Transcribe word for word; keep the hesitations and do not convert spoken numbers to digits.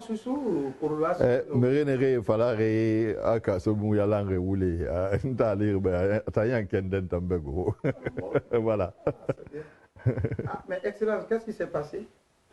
susu kurula merenere falare aka so mu yalanre wule nta lire tayan kenden tambego voilà. Mais excellence, qu'est-ce qui s'est passé?